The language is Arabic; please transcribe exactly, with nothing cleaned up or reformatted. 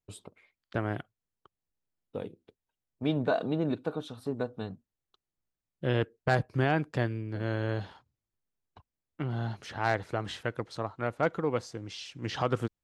بوستر. تمام. طيب، مين بقى مين اللي ابتكر شخصية باتمان؟ آه باتمان كان آه آه مش عارف، لا مش فاكر بصراحة، انا فاكره بس مش مش حاضر في